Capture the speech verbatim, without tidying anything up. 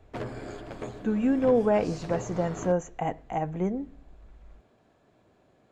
Do you know where is Residences at Evelyn?